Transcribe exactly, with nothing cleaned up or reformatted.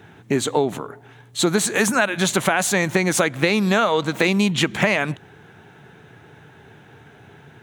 is over. So this isn't that just a fascinating thing? It's like they know that they need Japan